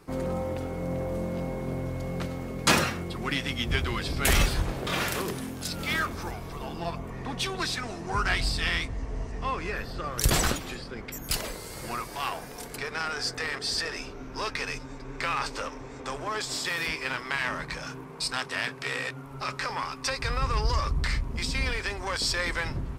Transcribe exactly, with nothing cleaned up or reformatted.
So what do you think he did to his face? Oh, Scarecrow, for the love of... Don't you listen to a word I say? Oh, yeah, sorry. I was just thinking. What about? Getting out of this damn city. Look at it. Gotham. The worst city in America. It's not that bad. Oh, come on. Take another look. You see anything worth saving?